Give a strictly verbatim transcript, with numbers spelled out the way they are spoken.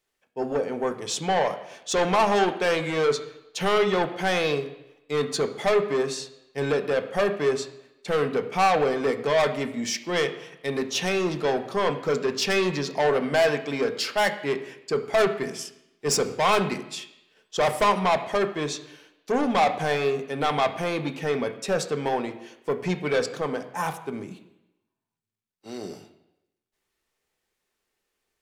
but wasn't working smart. So my whole thing is turn your pain into purpose and let that purpose turn to power and let God give you strength, and the change gonna come because the change is automatically attracted to purpose. It's a bondage. So I found my purpose through my pain, and now my pain became a testimony for people that's coming after me. Mm.